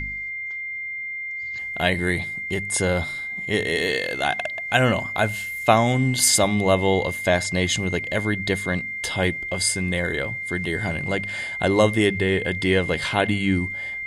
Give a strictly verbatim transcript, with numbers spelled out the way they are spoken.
I agree. It's uh, it, it, I, I don't know. I've found some level of fascination with like every different type of scenario for deer hunting. Like I love the idea, idea of like how do you